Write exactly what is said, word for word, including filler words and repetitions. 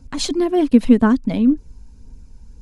I should never give you that name.